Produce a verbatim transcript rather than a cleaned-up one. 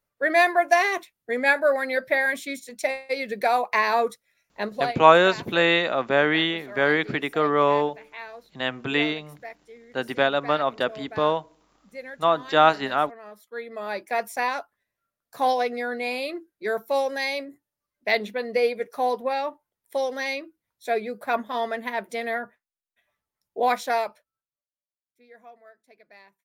Remember that? Remember when your parents used to tell you to go out and play? Employers play a very, very critical role in enabling the development of their people, not just in up. I'll scream my guts out, calling your name, your full name, Benjamin David Caldwell, full name. So you come home and have dinner, wash up, do your homework, take a bath.